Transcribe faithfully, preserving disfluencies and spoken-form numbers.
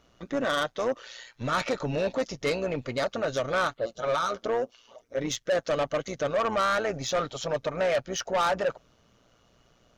campionato, ma che comunque ti tengono impegnato una giornata. E tra l'altro, rispetto a una partita normale, di solito sono tornei a più squadre,